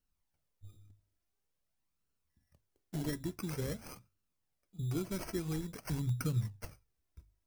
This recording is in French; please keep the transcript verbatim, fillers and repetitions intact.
Il a découvert deux astéroïdes et une comète.